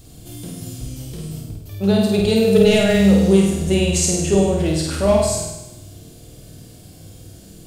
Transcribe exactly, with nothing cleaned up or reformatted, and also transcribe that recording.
I'm going to begin veneering with the St George's Cross.